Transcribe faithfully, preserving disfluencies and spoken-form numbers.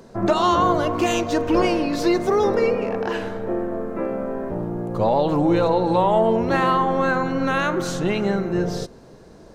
Darling, can't you please see through me? 'Cause we're alone now and I'm singing this